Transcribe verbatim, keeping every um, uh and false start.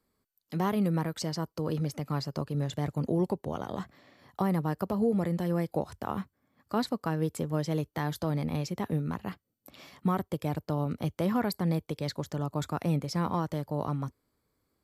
Väärinymmärryksiä sattuu ihmisten kanssa toki myös verkon ulkopuolella. Aina vaikkapa huumorintaju ei kohtaa. Kasvokkain vitsi voi selittää, jos toinen ei sitä ymmärrä. Martti kertoo, ettei harrasta nettikeskustelua, koska entisenä A T K-ammattilaisena